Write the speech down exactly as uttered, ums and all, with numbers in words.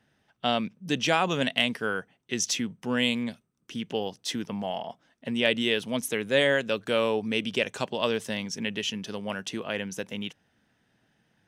Um, the job of an anchor is to bring people to the mall. And the idea is once they're there, they'll go maybe get a couple other things in addition to the one or two items that they need.